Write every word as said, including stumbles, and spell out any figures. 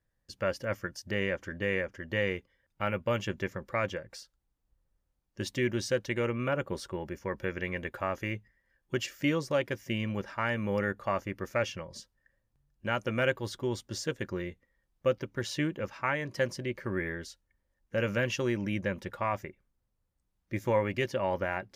his best efforts day after day after day on a bunch of different projects. This dude was set to go to medical school before pivoting into coffee, which feels like a theme with high-motor coffee professionals. Not the medical school specifically, but the pursuit of high-intensity careers that eventually lead them to coffee. Before we get to all that,